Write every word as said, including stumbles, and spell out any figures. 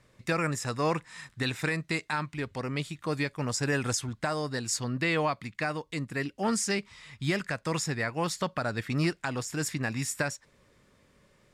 El comité organizador del Frente Amplio por México dio a conocer el resultado del sondeo aplicado entre el once y el catorce de agosto para definir a los tres finalistas